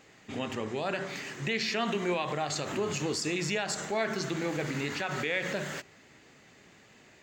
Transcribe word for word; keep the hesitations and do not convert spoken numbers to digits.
encontro agora, deixando o meu abraço a todos vocês e as portas do meu gabinete abertas